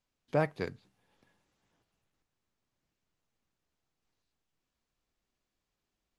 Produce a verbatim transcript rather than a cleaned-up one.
expected.